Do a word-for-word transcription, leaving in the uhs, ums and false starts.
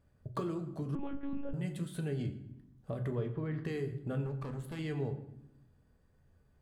కుక్కలు గుర్రమంటూ నన్నే చూస్తున్నాయి. అటువైపు వెళ్తే నన్ను కరుస్తాయేమో.